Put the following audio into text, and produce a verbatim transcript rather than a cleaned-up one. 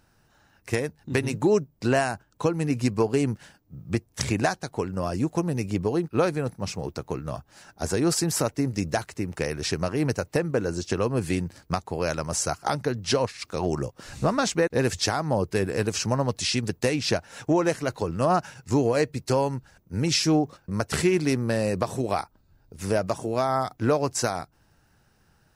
כן? Mm-hmm. בניגוד לכל מיני גיבורים, בתחילת הקולנוע, היו כל מיני גיבורים, לא הבינו את משמעות הקולנוע. אז היו עושים סרטים דידקטיים כאלה, שמראים את הטמבל הזה שלא מבין מה קורה על המסך. אנקל ג'וש קראו לו. ממש ב-אלף תשע מאות, אלף שמונה מאות תשעים ותשע, הוא הולך לקולנוע, והוא רואה פתאום מישהו מתחיל עם בחורה, והבחורה לא רוצה